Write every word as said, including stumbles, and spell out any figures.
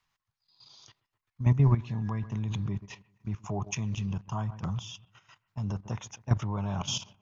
Maybe we can wait a little bit before changing the titles and the text everywhere else.